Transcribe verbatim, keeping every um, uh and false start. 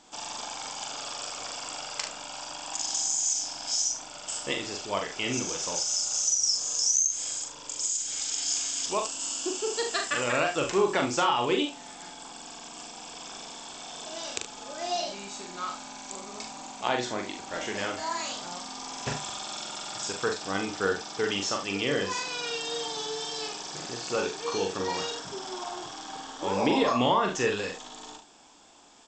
I think it's just water in the whistle. Whoop! Let the food comes out, we? You should not. I just want to keep the pressure down. It's the first run for thirty something years. Just let it cool for a moment. Oh, mia montele!